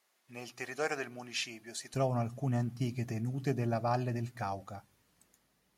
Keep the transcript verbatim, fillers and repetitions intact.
Nel territorio del municipio si trovano alcune antiche tenute della valle del Cauca.